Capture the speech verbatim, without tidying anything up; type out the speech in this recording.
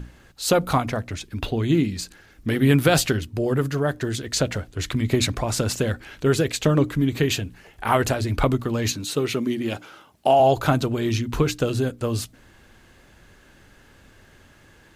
subcontractors, employees, maybe investors, board of directors, et cetera. There's communication process there. There's external communication, advertising, public relations, social media, all kinds of ways you push those those